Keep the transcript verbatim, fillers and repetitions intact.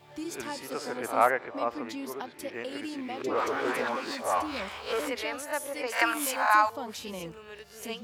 These types of surfaces may produce up to eighty metric tons of liquid steel in just sixty minutes of functioning.